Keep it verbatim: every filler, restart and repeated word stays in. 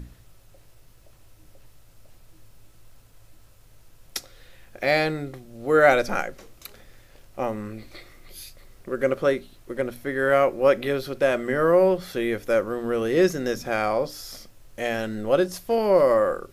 And we're out of time. Um, we're gonna play. We're gonna figure out what gives with that mural. See if that room really is in this house and what it's for.